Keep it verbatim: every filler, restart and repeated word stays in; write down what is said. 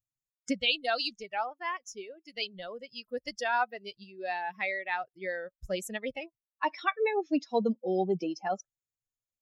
Did they know you did all of that too? Did they know that you quit the job and that you uh, hired out your place and everything? I can't remember if we told them all the details.